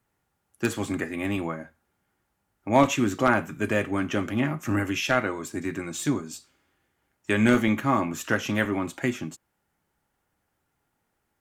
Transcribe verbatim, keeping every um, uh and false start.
This wasn't getting anywhere, and while she was glad that the dead weren't jumping out from every shadow as they did in the sewers, the unnerving calm was stretching everyone's patience.